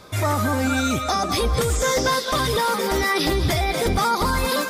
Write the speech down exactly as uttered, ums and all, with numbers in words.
अभी टूटल बा पलंग नहीं बेड बहोई